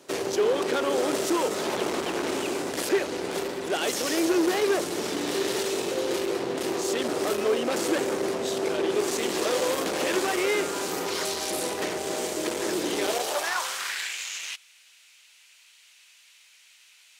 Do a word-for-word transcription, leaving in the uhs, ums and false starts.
浄化の温床せよライトニングウェーブ審判の戒め光の審判を受けるがいい